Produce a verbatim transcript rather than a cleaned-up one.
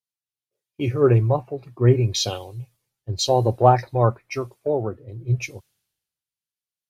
He heard a muffled grating sound, and saw the black mark jerk forward an inch or two.